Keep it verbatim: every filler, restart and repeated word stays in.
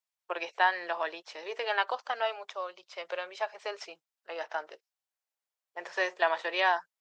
Porque están los boliches. Viste que en la costa no hay mucho boliche, pero en Villa Gesell sí, hay bastante. Entonces la mayoría